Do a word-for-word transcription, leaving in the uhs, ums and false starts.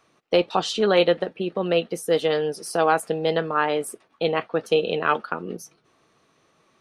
They postulated that people make decisions so as to minimize inequity in outcomes.